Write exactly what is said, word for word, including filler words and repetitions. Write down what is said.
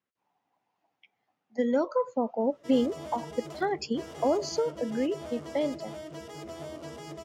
The Locofoco wing of the party also agreed with Benton.